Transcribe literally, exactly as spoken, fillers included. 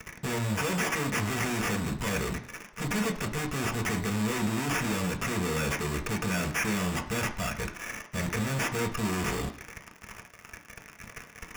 When Judge Tate and visitors had departed, he took up the papers which had been laid loosely on the table as they were taken out of Sion's breast pocket, and commenced their perusal.